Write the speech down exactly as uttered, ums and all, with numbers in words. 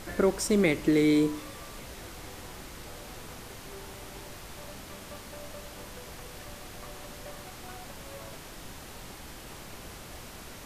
approximately